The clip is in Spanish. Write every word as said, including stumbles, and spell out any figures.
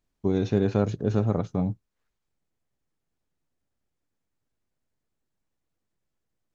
Puede ser esa, esa esa razón.